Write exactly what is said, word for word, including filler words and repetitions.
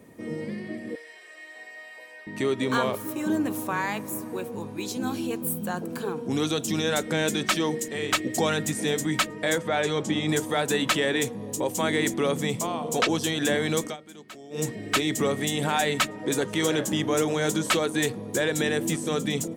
I'm feeling the vibes with original hits dot com. Who knows on tuning I can't do show? Who calling to Sembry? Every Friday you'll be in the Friday you get it. But fun get you bluffing. On ocean you Larry no capital. Then you bluffing high. There's a kid on the people that when you do saucy. Let a man feel something.